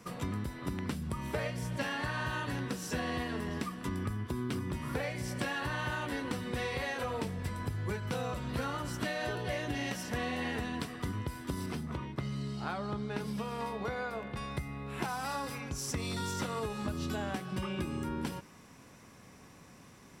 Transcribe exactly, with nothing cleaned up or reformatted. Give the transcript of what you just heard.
Face down in the sand, face down in the meadow, with the gun still in his hand. I remember well how he seemed so much like me.